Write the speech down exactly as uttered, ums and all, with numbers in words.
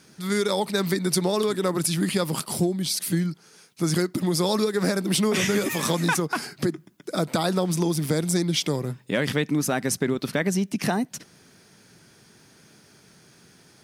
würde angenehm finden zum Anschauen, aber es ist wirklich einfach ein komisches Gefühl, dass ich jemanden muss anschauen während dem Schnurren und nicht einfach kann ich so teilnahmslos im Fernsehen starren. Ja, ich würde nur sagen, es beruht auf Gegenseitigkeit.